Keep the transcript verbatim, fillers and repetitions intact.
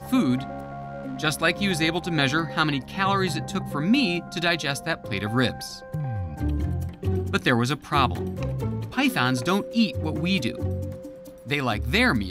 food, just like he was able to measure how many calories it took for me to digest that plate of ribs. But there was a problem. Pythons don't eat what we do. They like their meal